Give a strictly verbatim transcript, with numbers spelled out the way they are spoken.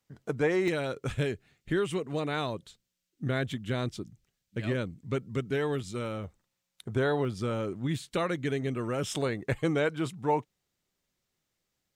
They uh, here's what won out: Magic Johnson again. Yep. But but there was uh, there was uh, we started getting into wrestling, and that just broke